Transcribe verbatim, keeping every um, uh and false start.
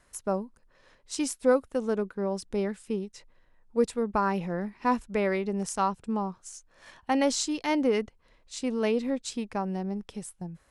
spoke, she stroked the little girl's bare feet, which were by her, half buried in the soft moss, and as she ended, she laid her cheek on them and kissed them.